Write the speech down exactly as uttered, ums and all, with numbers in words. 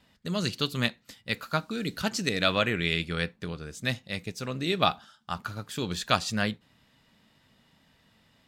で、まず一つ目、え価格より価値で選ばれる営業へってことですね。え結論で言えば、あ価格勝負しかしない。